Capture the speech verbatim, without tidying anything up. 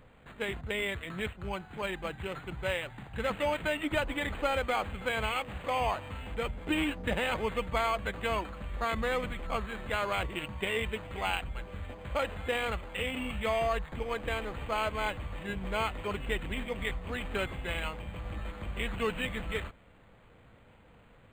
stay banned in this one play by Justin Babb. Because that's the only thing you got to get excited about, Savannah. I'm sorry. The beatdown was about to go, primarily because this guy right here, David Blackman. Touchdown of eighty yards going down the sideline. You're not going to catch him. He's going to get three touchdowns. Isdor Jenkins gets